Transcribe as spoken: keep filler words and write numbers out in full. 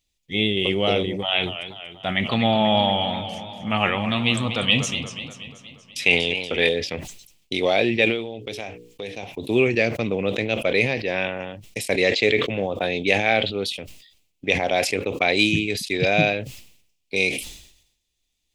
Sí, igual, Porque igual. También como mejorar uno mismo también, sí. sí, por eso. Igual ya luego, pues a, pues a futuro, ya cuando uno tenga pareja, ya estaría chévere como también viajar, socio. Viajar a cierto país, ciudad, que